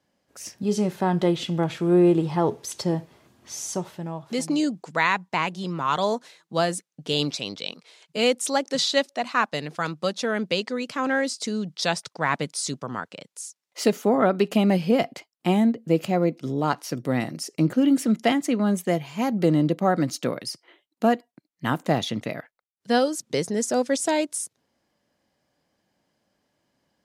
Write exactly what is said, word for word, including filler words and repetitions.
Using a foundation brush really helps to soften off. This new grab baggy model was game-changing. It's like the shift that happened from butcher and bakery counters to just grab-it supermarkets. Sephora became a hit, and they carried lots of brands, including some fancy ones that had been in department stores, but not fashion fair. Those business oversights